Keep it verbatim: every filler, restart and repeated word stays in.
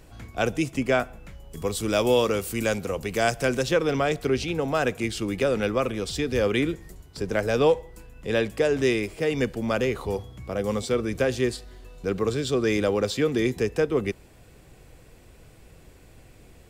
artística y por su labor filantrópica. Hasta el taller del maestro Gino Márquez, ubicado en el barrio siete de abril, se trasladó el alcalde Jaime Pumarejo para conocer detalles del proceso de elaboración de esta estatua que